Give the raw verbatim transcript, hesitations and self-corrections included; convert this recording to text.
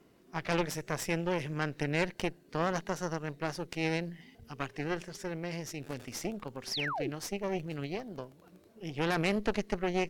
Acá lo que se está haciendo es mantener que todas las tasas de reemplazo queden a partir del tercer mes en cincuenta y cinco por ciento y no siga disminuyendo. Y yo lamento que este proyecto